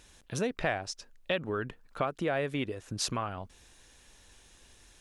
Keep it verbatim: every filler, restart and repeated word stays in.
As they passed, Edward caught the eye of Edith and smiled.